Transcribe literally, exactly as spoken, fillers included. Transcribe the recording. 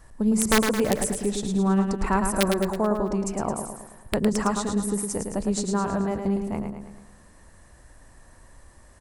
When he spoke of the execution, he wanted to pass over the horrible details, but Natasha insisted that he should not omit anything.